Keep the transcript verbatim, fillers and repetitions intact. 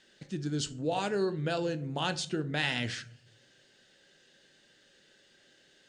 To this watermelon monster mash